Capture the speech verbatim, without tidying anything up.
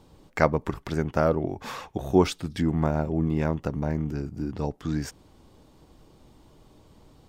acaba por representar o, o rosto de uma união também de, de, de oposição.